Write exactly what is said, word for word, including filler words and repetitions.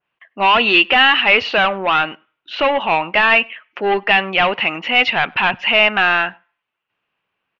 我而家喺上環蘇杭街，附近有停車場泊車嗎